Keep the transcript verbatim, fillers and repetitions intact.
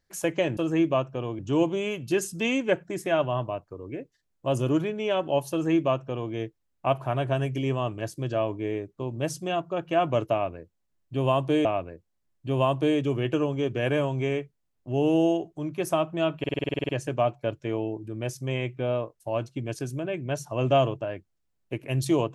Second से ही बात करोगे, जो भी जिस भी व्यक्ति से आप वहां बात करोगे, वहां जरूरी नहीं आप ऑफिसर से ही बात करोगे, आप खाना खाने के लिए वहां मेस में जाओगे तो मेस में आपका क्या बर्ताव है, जो वहां पे है जो वहां पे जो वेटर होंगे, बहरे होंगे, वो उनके साथ में आप कैसे बात करते हो। जो मेस में एक फौज की मेसेज में ना एक मेस हवलदार होता है, एक एनसीओ होता है।